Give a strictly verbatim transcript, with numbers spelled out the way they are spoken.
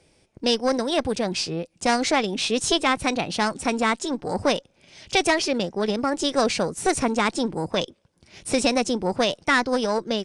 美国农业部证实，将率领十七家参展商参加进博会，这将是美国联邦机构首次参加进博会。此前的进博会大多由美